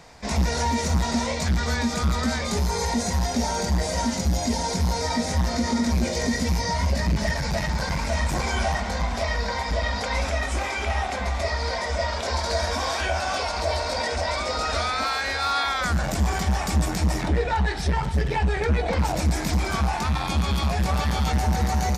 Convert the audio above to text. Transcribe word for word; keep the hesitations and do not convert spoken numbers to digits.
We got the jump together, here we go!